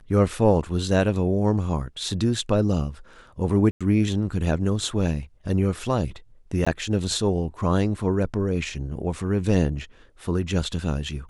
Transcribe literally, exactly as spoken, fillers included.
Your fault was that of a warm heart, seduced by love, over which reason could have no sway, and your flight, the action of a soul crying for reparation or for revenge, fully justifies you.